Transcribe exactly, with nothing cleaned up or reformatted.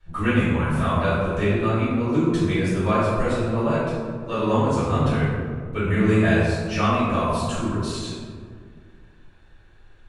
Grinning when I found out that they did not even allude to me as the vice president-elect, let alone as a hunter, but merely as Johnny Goff's tourist.